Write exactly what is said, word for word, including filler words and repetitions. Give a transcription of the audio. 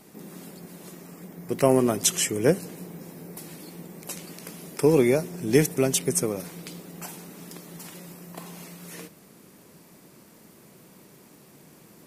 Bu tomondan chiqish yo'li. To'g'riga lift bilan chiqib ketsa bo'ladi.